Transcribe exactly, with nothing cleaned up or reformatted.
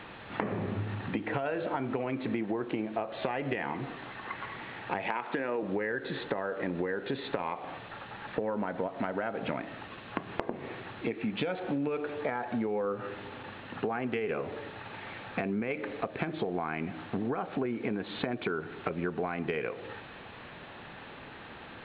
Because I'm going to be working upside down, I have to know where to start and where to stop for my, my rabbet joint. If you just look at your blind dado and make a pencil line roughly in the center of your blind dado,